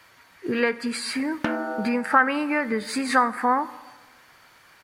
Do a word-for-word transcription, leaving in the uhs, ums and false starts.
Il est issu d'une famille de six enfants.